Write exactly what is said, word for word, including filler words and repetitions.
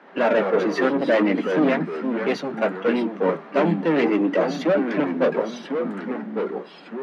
La reposición de la energía es un factor importante de limitación de los juegos.